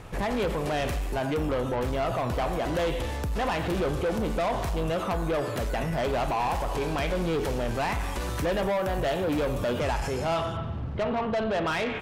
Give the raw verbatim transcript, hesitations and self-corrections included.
Khá nhiều phần mềm làm dung lượng bộ nhớ còn trống giảm đi. Nếu bạn sử dụng chúng thì tốt, nhưng nếu không dùng là chẳng thể gỡ bỏ và khiến máy có nhiều phần mềm rác. Lenovo nên để người dùng tự cài đặt thì hơn. Trong thông tin về máy,